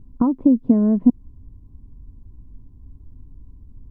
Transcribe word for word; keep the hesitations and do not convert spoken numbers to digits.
I'll take care of him.